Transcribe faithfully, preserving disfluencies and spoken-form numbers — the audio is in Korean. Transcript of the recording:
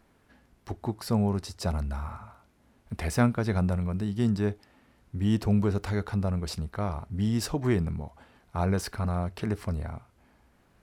북극성으로 짓지 않았나. 대서양까지 간다는 건데 이게 이제 미 동부에서 타격한다는 것이니까 미 서부에 있는 뭐 알래스카나 캘리포니아